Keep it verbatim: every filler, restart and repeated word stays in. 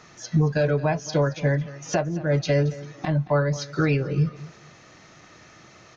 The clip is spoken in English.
We'll go to West Orchard, Seven Bridges, and Horace Greeley.